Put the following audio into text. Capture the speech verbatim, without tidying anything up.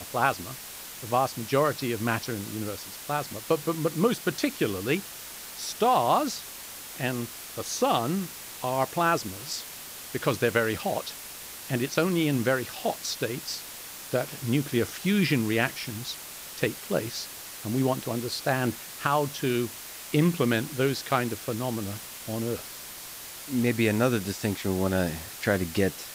plasma. The vast majority of matter in the universe is plasma. But, but, but most particularly, stars and the sun are plasmas because they're very hot. And it's only in very hot states that nuclear fusion reactions take place. And we want to understand how to implement those kind of phenomena on Earth. Maybe another distinction we want to try to get